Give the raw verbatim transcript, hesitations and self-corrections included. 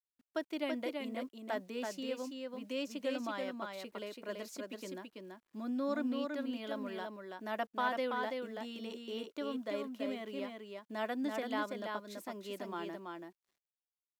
മുപ്പത്തിരണ്ട് ഇനം തദ്ദേശീയവും വിദേശികളുമായ പക്ഷികളെ പ്രദർശിപ്പിക്കുന്ന മുന്നൂറ് മീറ്റർ നീളമുള്ള നടപ്പാതയുള്ള ഇന്ത്യയിലെ ഏറ്റവും ദൈർഘ്യമേറിയ നടന്നു ചെല്ലാവുന്ന പക്ഷിസങ്കേതമാണ്.